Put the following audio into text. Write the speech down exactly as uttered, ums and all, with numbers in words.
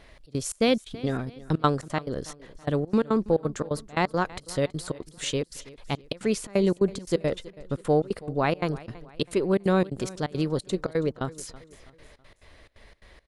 It is said, you know, among sailors, that a woman on board draws bad luck to certain sorts of ships, and every sailor would desert before we could weigh anchor, if it were known this lady was to go with us.